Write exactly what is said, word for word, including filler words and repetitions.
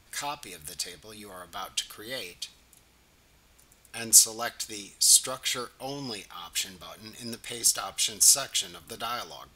copy of the table you are about to create, and select the Structure Only option button in the Paste Options section of the dialog